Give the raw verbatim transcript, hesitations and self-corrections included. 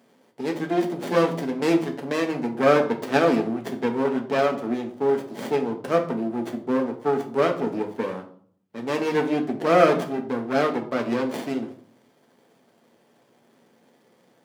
He introduced himself to the major commanding the Guard Battalion, which had been ordered down to reinforce the single company which had borne the first brunt of the affair, and then interviewed the guards who had been routed by the unseen.